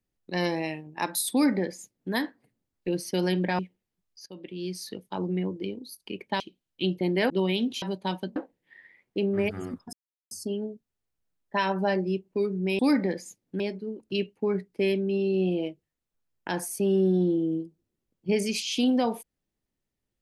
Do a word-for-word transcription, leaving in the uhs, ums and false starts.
é, absurdas, né? Eu, se eu lembrar sobre isso, eu falo, meu Deus, o que que tá, entendeu? Doente, eu tava, e mesmo Uhum. assim, tava ali por medo, absurdas, medo e por ter me, assim, resistindo ao